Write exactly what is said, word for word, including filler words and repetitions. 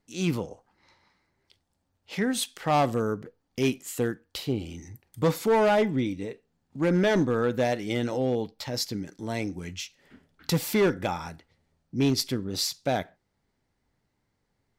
evil. Here's Proverb eight thirteen. Before I read it, remember that in Old Testament language, to fear God means to respect